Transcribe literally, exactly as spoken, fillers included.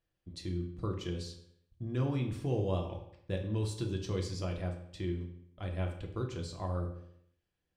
to purchase, knowing full well that most of the choices I'd have to I'd have to purchase are